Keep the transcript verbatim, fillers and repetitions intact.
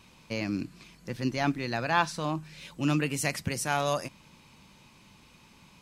eh, del Frente Amplio, el abrazo, un hombre que se ha expresado